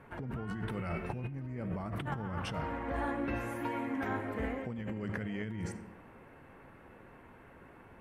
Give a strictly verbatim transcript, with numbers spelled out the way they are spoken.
kompozitora Kornelija Batu Kovača. O njegovoj karijeri